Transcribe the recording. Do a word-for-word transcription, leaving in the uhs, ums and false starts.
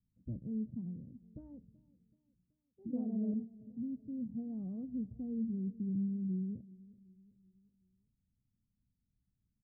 So it was kind of weird. But whatever. Lucy Hale, who plays Lucy in the movie,